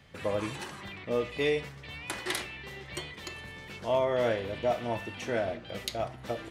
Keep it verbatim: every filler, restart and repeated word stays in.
buddy. Okay. Alright, I've gotten off the track. I've got a couple